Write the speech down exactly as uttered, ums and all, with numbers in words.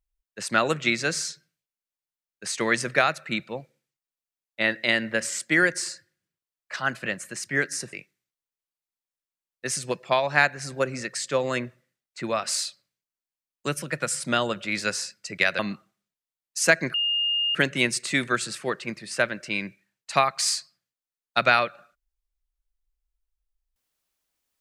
the smell of Jesus, the stories of God's people, and, and the Spirit's confidence, the Spirit's safety. This is what Paul had. This is what he's extolling to us. Let's look at the smell of Jesus together. Um, Second Corinthians two, verses fourteen through seventeen, talks about